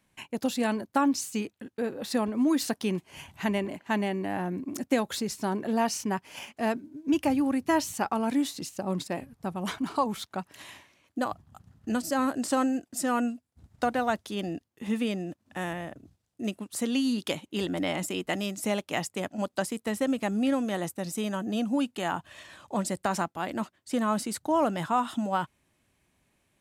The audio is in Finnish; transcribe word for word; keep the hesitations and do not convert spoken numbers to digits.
Ja tosiaan tanssi, se on muissakin hänen, hänen teoksissaan läsnä. Mikä juuri tässä Ala-Ryssissä on se tavallaan hauska? No, no se, on, se, on, se on todellakin hyvin, äh, niin kuin se liike ilmenee siitä niin selkeästi, mutta sitten se, mikä minun mielestäni siinä on niin huikeaa, on se tasapaino. Siinä on siis kolme hahmoa.